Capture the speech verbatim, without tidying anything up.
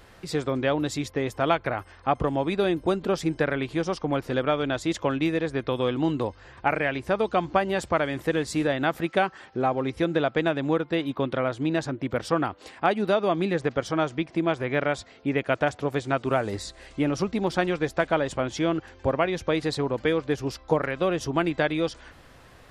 países donde aún existe esta lacra. Ha promovido encuentros interreligiosos como el celebrado en Asís con líderes de todo el mundo. Ha realizado campañas para vencer el SIDA en África, la abolición de la pena de muerte y contra las minas antipersona. Ha ayudado a miles de personas víctimas de guerras y de catástrofes naturales. Y en los últimos años destaca la expansión por varios países europeos de sus corredores humanitarios